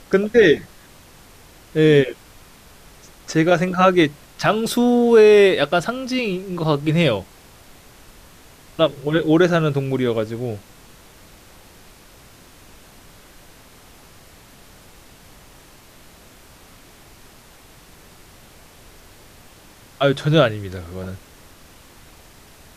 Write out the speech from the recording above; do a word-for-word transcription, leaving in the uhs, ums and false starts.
근데 예, 제가 생각하기에 장수의 약간 상징인 것 같긴 해요. 워낙 오래, 오래 사는 동물이어가지고. 아유, 전혀 아닙니다, 그거는.